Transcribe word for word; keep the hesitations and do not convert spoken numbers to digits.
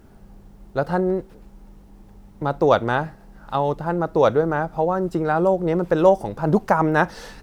แล้วท่านมาตรวจไหมเอาท่านมาตรวจด้วยไหมเพราะว่าจริงๆแล้วโรคนี้มันเป็นโรคของพันธุกรรมนะ